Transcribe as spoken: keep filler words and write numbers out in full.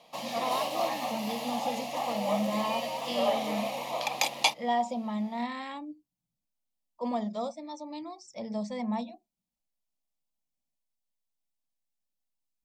trabajo, entonces no sé si te podrían dar el- la semana como el doce más o menos, el doce de mayo.